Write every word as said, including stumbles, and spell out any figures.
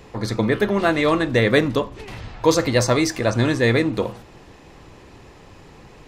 Porque se convierte como una neón de evento. Cosa que ya sabéis que las neones de evento